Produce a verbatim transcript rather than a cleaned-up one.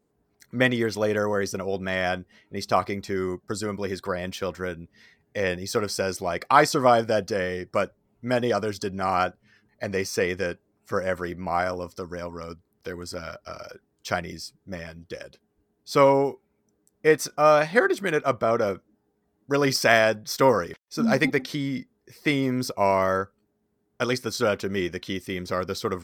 many years later where he's an old man and he's talking to presumably his grandchildren. And he sort of says like, I survived that day, but many others did not. And they say that for every mile of the railroad, there was a, a Chinese man dead. So it's a Heritage Minute about a really sad story. So I think the key themes are, at least that stood out to me, the key themes are the sort of